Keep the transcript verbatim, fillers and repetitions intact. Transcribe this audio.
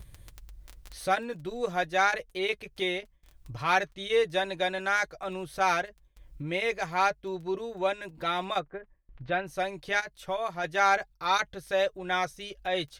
सन् दू हजार एक के भारतीय जनगणनाक अनुसार मेघहातुबुरु वन गामक जनसङ्ख्या छओ हजार आठ सए उनासी अछि।